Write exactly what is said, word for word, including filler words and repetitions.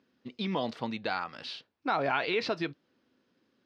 iemand van die dames? Nou ja, eerst had hij op